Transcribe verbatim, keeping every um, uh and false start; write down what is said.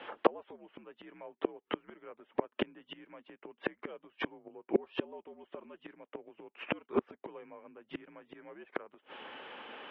Талас облусунда жыйырма алты отуз бир градус, Баткенде жыйырма жети отуз эки градус жылуу болот. Ош Жалал облустарында жыйырма тогуз отуз төрт, ысык көл аймагында жыйырма жыйырма беш градус.